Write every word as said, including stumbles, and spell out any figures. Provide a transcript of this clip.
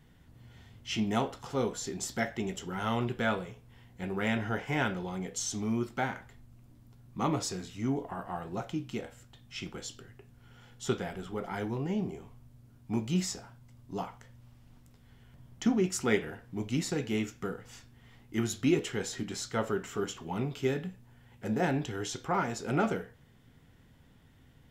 She knelt close, inspecting its round belly, and ran her hand along its smooth back. "Mama says you are our lucky gift," she whispered, "so that is what I will name you. Mugisa, luck." Two weeks later, Mugisa gave birth. It was Beatrice who discovered first one kid, and then, to her surprise, another.